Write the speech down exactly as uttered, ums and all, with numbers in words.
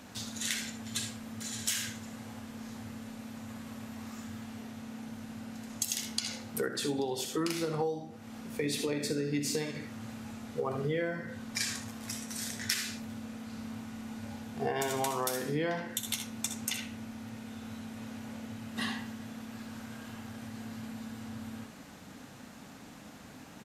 There are two little screws that hold the faceplate to the heatsink. One here and one right here.